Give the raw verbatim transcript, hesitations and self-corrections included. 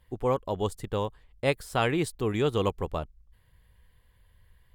ওপৰত অৱস্থিত এক চাৰি-স্তৰীয় জলপ্ৰপাত।